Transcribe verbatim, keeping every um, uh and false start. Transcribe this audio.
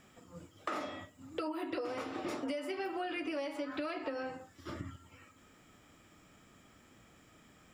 टोए टोए, जैसे मैं बोल रही थी वैसे टोए टोए।